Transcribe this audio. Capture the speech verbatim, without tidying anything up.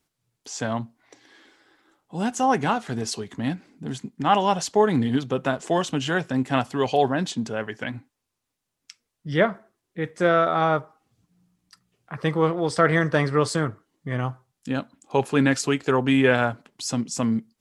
So, well, that's all I got for this week, man. There's not a lot of sporting news, but that force majeure thing kind of threw a whole wrench into everything. Yeah, it. Uh, uh, I think we'll we'll start hearing things real soon. You know. Yep. Hopefully next week there will be uh, some some